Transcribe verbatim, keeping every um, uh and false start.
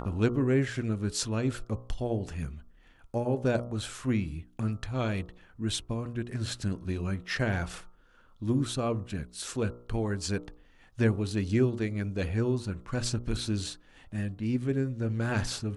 The liberation of its life appalled him. All that was free, untied, responded instantly like chaff. Loose objects fled towards it. There was a yielding in the hills and precipices, and even in the mass of